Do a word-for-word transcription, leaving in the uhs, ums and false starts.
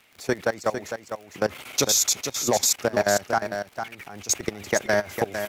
two days old. They've just just lost their down and just beginning to get their full